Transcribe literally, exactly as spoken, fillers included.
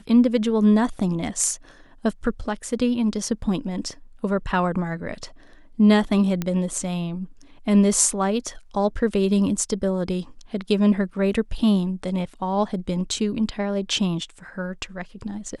individual nothingness of perplexity and disappointment overpowered Margaret. Nothing had been the same, and this slight, all-pervading instability had given her greater pain than if all had been too entirely changed for her to recognize it.